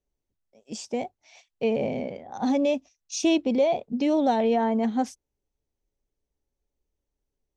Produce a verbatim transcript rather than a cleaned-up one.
İşte e, hani şey bile diyorlar yani,